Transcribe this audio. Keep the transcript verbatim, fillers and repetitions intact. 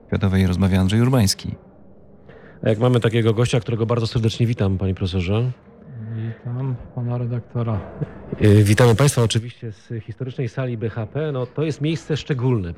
Światowej rozmawia Andrzej Urbański. A jak mamy takiego gościa, którego bardzo serdecznie witam, panie profesorze. Witam pana redaktora. Witamy państwa oczywiście z historycznej sali B H P. No, to jest miejsce szczególne.